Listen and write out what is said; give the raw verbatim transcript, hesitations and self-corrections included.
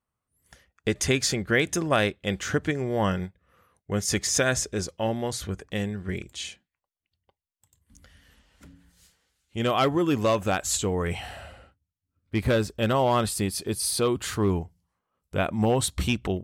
It takes in great delight in tripping one when success is almost within reach. You know, I really love that story because, in all honesty, it's it's so true that most people